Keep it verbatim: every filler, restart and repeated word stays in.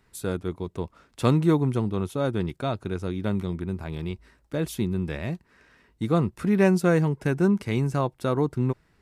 써야 되고 또 전기요금 정도는 써야 되니까 그래서 이런 경비는 당연히 뺄 수 있는데 이건 프리랜서의 형태든 개인 사업자로 등록